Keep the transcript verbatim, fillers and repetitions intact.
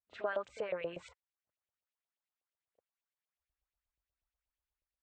World Series.